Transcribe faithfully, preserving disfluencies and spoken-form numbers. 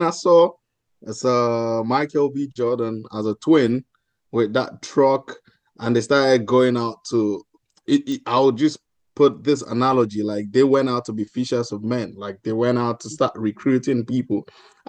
I saw it's uh, Michael B. Jordan as a twin with that truck, and they started going out to. It, it, I'll just put this analogy like they went out to be fishers of men, like they went out to start recruiting people,